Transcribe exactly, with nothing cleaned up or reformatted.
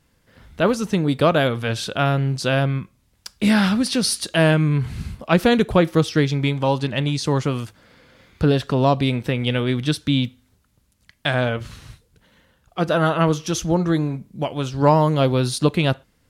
That was the thing we got out of it. And um, yeah, I was just, um, I found it quite frustrating being involved in any sort of political lobbying thing. You know, it would just be, uh, and I was just wondering what was wrong. I was looking at